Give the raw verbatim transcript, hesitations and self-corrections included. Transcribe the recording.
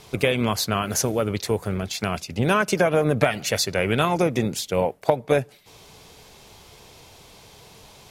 the game last night, and I thought, whether we're talking Manchester United. United had on the bench yesterday. Ronaldo didn't start. Pogba